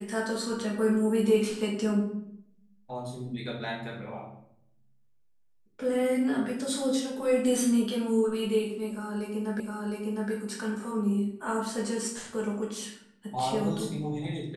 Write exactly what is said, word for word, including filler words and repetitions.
था तो सोचा कोई मूवी देख लेती हूँ। कौन सी मूवी का प्लान कर रहे हो आप? प्लान अभी तो सोच रहा हूँ कोई डिज्नी की मूवी देखने का, लेकिन अभी कुछ कंफर्म नहीं है। आप सजेस्ट करो कुछ अच्छी हो तो। मार्वल्स की मूवी नहीं देखते?